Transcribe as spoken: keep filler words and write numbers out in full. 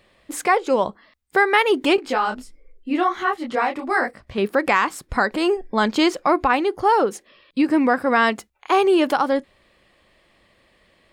Schedule. For many gig jobs, you don't have to drive to work, pay for gas, parking, lunches, or buy new clothes. You can work around any of the other